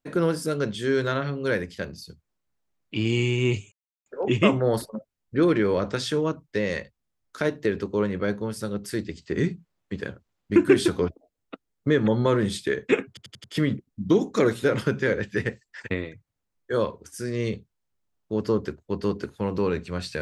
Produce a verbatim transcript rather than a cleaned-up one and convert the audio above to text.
役のおじさんがじゅうななふんぐらいで来たんですよ。ええ僕はえもうその料理を渡し終わって、帰ってるところにバイクのおじさんがついてきて、えみたいな。びっくりした顔、目まん丸にして、君、どっから来たのって言われて、ええいや、普通に、ここ通って、ここ通って、この道路で来ましたよ。